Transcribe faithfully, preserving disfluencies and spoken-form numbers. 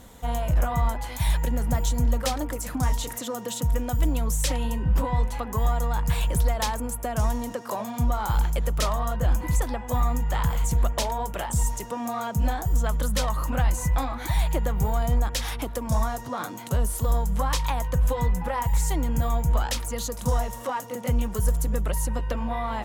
Эй, рот предназначен для гонок этих мальчик. Тяжело дышит виновен не Усейн Болт по горло. Если разносторонний, то комбо. Это продан, все для понта. Типа образ, типа модно. Завтра сдох, мразь, uh. Я довольна, это мой план. Твое слово, это фолдбрак, все не ново. Где же твой фарт? Это не вызов тебе, брось его, это мой.